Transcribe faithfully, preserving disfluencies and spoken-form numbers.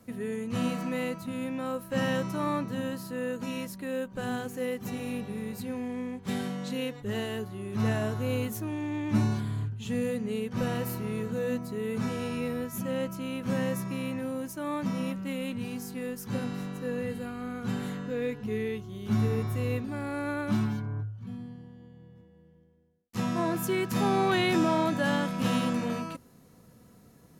Venise, mais tu m'as offert tant de cerises que par cette illusion j'ai perdu la raison. Je n'ai pas su retenir cette ivresse qui nous enivre, délicieuse comme ce raisin recueilli de tes mains. En citron et mandarine, mon cœur